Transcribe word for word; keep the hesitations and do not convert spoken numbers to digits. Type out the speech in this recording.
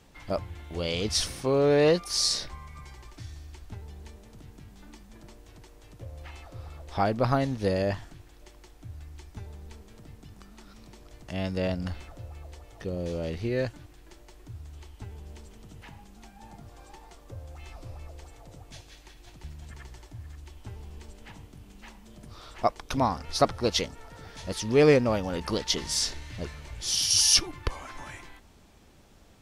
Oh, wait for it. Hide behind there. And then go right here. Oh, come on, stop glitching. It's really annoying when it glitches. Like, super annoying.